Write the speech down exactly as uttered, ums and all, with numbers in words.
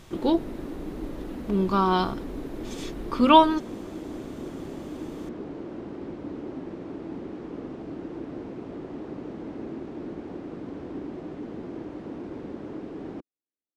그리고 뭔가 그런